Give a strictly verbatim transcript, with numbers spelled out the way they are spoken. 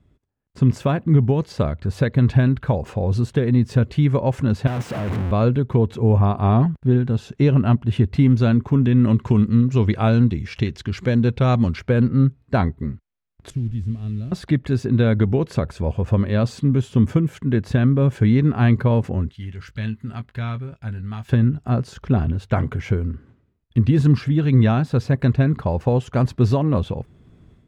Zum zweiten Geburtstag des Second-Hand-Kaufhauses der Initiative Offenes Herz Altenwalde, kurz O H A, will das ehrenamtliche Team seinen Kundinnen und Kunden sowie allen, die stets gespendet haben und spenden, danken. Zu diesem Anlass gibt es in der Geburtstagswoche vom ersten bis zum fünften Dezember für jeden Einkauf und jede Spendenabgabe einen Muffin als kleines Dankeschön. In diesem schwierigen Jahr ist das Second-Hand-Kaufhaus ganz besonders offen.